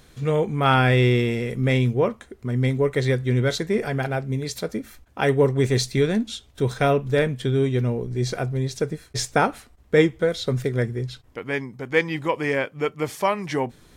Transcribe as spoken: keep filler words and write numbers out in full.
No, my main work, my main work is at university. I'm an administrative. I work with students to help them to do, you know, this administrative stuff, papers, something like this. But then, but then you've got the uh, the, the fun job.